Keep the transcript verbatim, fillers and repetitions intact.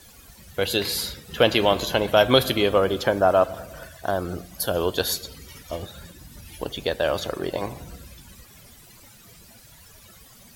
verses twenty-one to twenty-five. Most of you have already turned that up, um, so I will just, I'll, once you get there, I'll start reading.